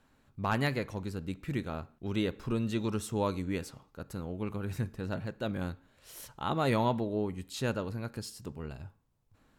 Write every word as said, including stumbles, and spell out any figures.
만약에 거기서 닉 퓨리가 우리의 푸른 지구를 수호하기 위해서 같은 오글거리는 대사를 했다면 아마 영화 보고 유치하다고 생각했을지도 몰라요.